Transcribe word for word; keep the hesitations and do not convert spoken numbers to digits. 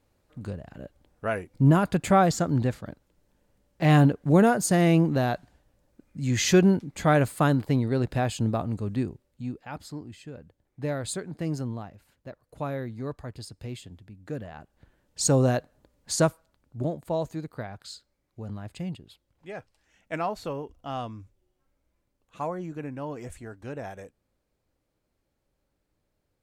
good at it. Right. Not to try something different. And we're not saying that you shouldn't try to find the thing you're really passionate about and go do. You absolutely should. There are certain things in life that require your participation to be good at so that stuff won't fall through the cracks when life changes. Yeah. And also, um, how are you going to know if you're good at it